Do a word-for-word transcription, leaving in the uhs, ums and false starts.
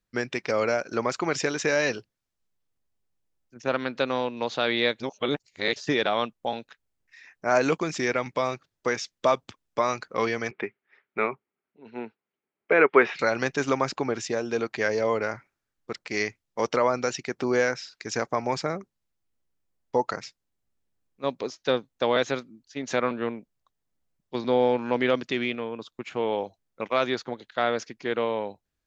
mente que ahora lo más comercial sea él. Sinceramente no, no sabía que cuáles que consideraban punk. A él lo consideran punk, pues pop punk, obviamente, ¿no? Ujú. Pero pues realmente es lo más comercial de lo que hay ahora, porque otra banda así que tú veas que sea famosa, pocas. No, pues te, te voy a ser sincero, yo pues no, no miro M T V, no, no escucho el radio, es como que cada vez que quiero